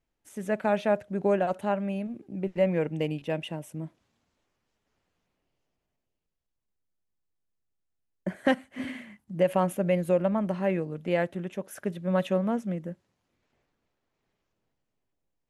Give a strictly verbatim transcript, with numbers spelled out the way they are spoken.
Size karşı artık bir gol atar mıyım bilemiyorum, deneyeceğim şansımı. Defansta beni zorlaman daha iyi olur. Diğer türlü çok sıkıcı bir maç olmaz mıydı?